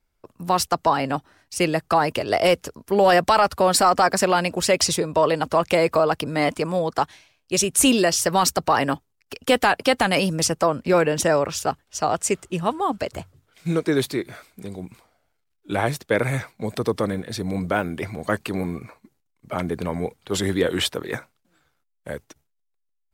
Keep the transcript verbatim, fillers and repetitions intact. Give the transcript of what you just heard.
vastapaino sille kaikelle. Et luoja paratkoon, sä oot aika sellainen niin kuin seksisymbolina tuolla keikoillakin meet ja muuta. Ja sitten sille se vastapaino. Ketä, ketä ne ihmiset on, joiden seurassa sä oot sit ihan vaan pete? No tietysti niin kuin läheiset perhe, mutta tota niin esim. Mun bändi. Mun, kaikki mun bändit on mun tosi hyviä ystäviä. Et